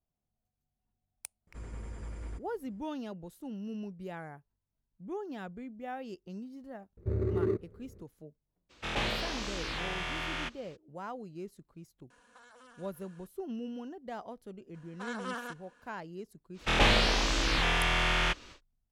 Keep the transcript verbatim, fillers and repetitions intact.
Wozi bronya bosom mumu biara. Bronya bibiara ye enyijida ma e Kristofo. Sunday wo de waawo Yesu Kristo. Wozi bosom mumu ne da otodo eduonu ni si ho ka Yesu Kristo.